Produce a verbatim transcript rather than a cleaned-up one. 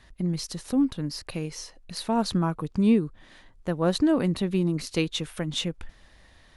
In Mister Thornton's case, as far as Margaret knew, there was no intervening stage of friendship.